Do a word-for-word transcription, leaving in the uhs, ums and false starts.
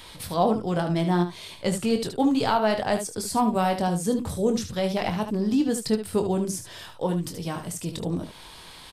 Frauen oder Männer. Es geht um die Arbeit als Songwriter, Synchronsprecher. Er hat einen Liebestipp für uns und ja, es geht um